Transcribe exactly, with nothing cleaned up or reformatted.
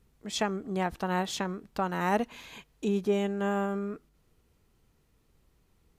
sem nyelvtanár, sem tanár, így én